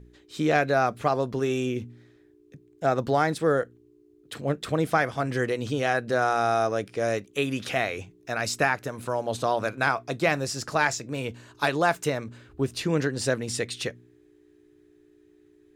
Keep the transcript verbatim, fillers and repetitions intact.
He had uh, probably uh, the blinds were twenty-five hundred, and he had uh, like uh, eighty K, and I stacked him for almost all of it. Now, again, this is classic me. I left him with two hundred seventy-six chip.